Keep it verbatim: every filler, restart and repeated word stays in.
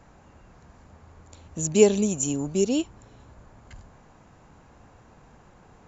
сбер лидии убери